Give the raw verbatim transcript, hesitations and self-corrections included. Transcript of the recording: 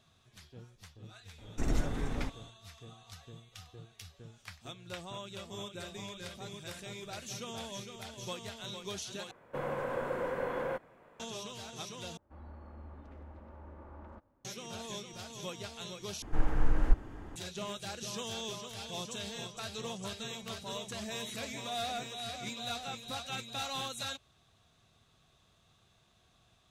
حمله های او دلیل فتح خیبر شد با یه انگشت حمله با یه انگشت جادر شد فاتح بدر و حنین و فاتح خیبر. این لقب فقط برازن